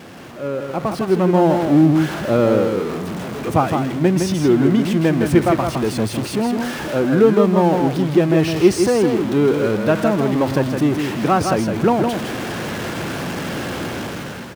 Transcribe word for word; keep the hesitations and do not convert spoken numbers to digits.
Euh, à partir du moment où, euh, enfin, même si le, le mythe lui-même ne fait pas partie de la science-fiction, euh, le moment où Gilgamesh essaye d'atteindre euh, l'immortalité grâce à une plante,